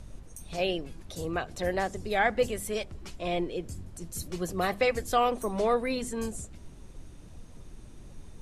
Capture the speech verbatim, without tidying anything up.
hey, came out, turned out to be our biggest hit, and it, it was my favorite song for more reasons.